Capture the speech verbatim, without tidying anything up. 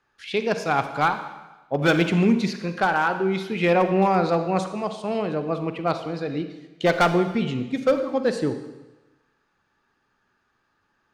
chega a ficar, obviamente, muito escancarado, e isso gera algumas, algumas comoções, algumas motivações ali que acabam impedindo. Que foi o que aconteceu?